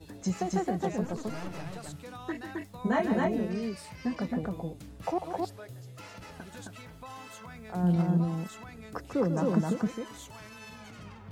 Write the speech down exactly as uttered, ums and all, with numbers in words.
実際されたらさ、そうないよないよに、なんかなんかこう、ここあの靴をなくす。